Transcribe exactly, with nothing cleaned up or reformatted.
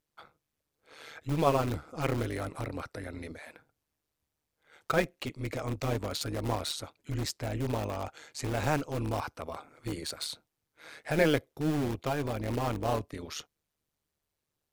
Jumalan armeliaan armahtajan nimeen. Kaikki, mikä on taivaassa ja maassa, ylistää Jumalaa, sillä hän on mahtava, viisas. Hänelle kuuluu taivaan ja maan valtius.